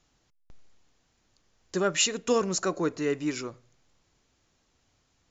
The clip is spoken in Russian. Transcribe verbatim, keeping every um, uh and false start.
ты вообще тормоз какой то я вижу